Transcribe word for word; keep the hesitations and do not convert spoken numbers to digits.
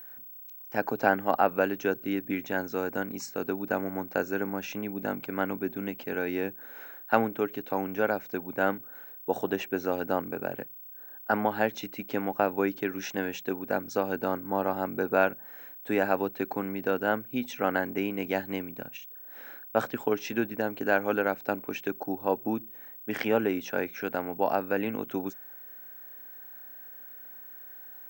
تک و تنها اول جاده بیرجند زاهدان ایستاده بودم و منتظر ماشینی بودم که منو بدون کرایه، همونطور که تا اونجا رفته بودم، با خودش به زاهدان ببره. اما هرچی تیکه مقوایی که روش نوشته بودم زاهدان ما را هم ببر توی هوا تکون میدادم، هیچ راننده‌ای نگه نمی داشت. وقتی خورشید رو دیدم که در حال رفتن پشت کوه ها بود، بی خیال هیچ‌هایک شدم و با اولین اتوبوس